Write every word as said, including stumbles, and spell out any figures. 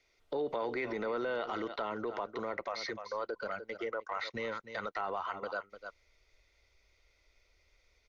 ඔව් පහුගිය දිනවල අලුත් ආණ්ඩුව පත් වුණාට පස්සේ මොනවද කරන්න කියන ප්‍රශ්නය යනතාව අහන්න ගන්න.